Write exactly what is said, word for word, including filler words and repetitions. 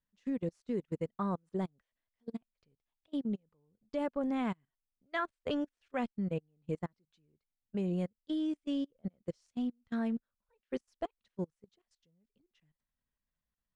Trudeau stood within arm's length, collected, amiable, debonair, nothing threatening in his attitude, merely an easy and at the same time quite respectful suggestion of interest.